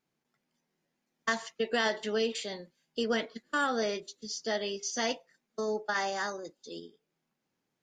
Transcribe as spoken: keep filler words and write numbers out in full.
After graduation, he went to college to study psychobiology.